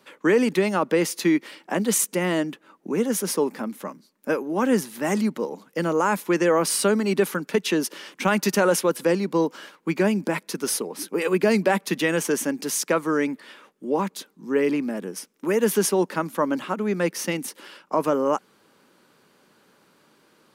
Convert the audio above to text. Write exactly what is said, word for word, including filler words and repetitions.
Really doing our best to understand, where does this all come from? Uh, what is valuable in a life where there are so many different pictures trying to tell us what's valuable? We're going back to the source. We're going back to Genesis and discovering what really matters. Where does this all come from, and how do we make sense of a life?